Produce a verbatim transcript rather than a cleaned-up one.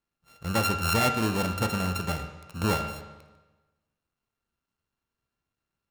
And that's exactly what I'm touching on today, growth.